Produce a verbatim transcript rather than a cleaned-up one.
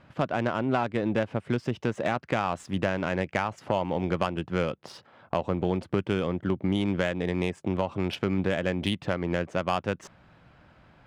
hat eine Anlage, in der verflüssigtes Erdgas wieder in eine Gasform umgewandelt wird. Auch in Brunsbüttel und Lubmin werden in den nächsten Wochen schwimmende L N G-Terminals erwartet.